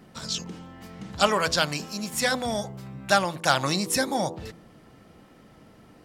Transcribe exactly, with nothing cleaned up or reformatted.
Allora Gianni, iniziamo da lontano, iniziamo